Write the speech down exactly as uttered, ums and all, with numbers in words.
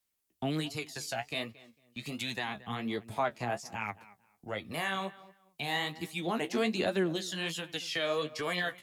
Only takes a second. You can do that on your podcast app right now. And if you want to join the other listeners of the show, join our